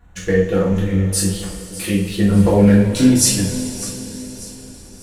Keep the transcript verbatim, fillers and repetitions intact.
Später unterhielt sich Gretchen am Brunnen Lieschen.